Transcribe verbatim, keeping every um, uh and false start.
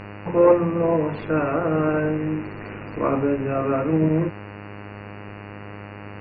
كل شيء وبجبروت